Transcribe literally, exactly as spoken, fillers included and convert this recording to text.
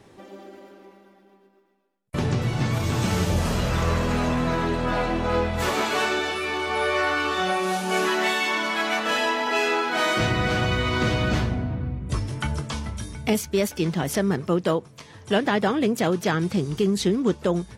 S B S 電台新聞報導，兩大黨領袖暫停競選活動，